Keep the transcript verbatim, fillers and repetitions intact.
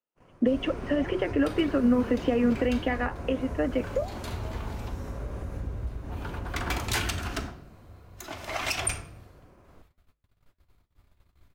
De hecho, ¿sabes qué? Ya que lo pienso, no sé si hay un tren que haga ese trayecto.